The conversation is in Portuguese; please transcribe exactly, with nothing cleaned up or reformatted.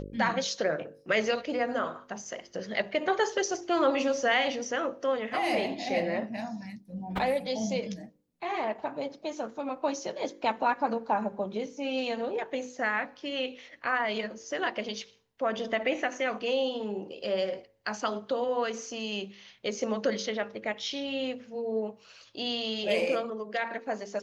Tava hum. estranho. Mas eu queria, não, tá certo. É porque tantas pessoas têm o nome José, José Antônio, realmente, é, é, né? Realmente, o nome Aí eu disse, comum, né? é, acabei de pensar, foi uma coincidência, porque a placa do carro condizia, eu não ia pensar que, ah, eu, sei lá, que a gente pode até pensar se alguém é, assaltou esse, esse motorista de aplicativo e é. entrou no lugar para fazer essas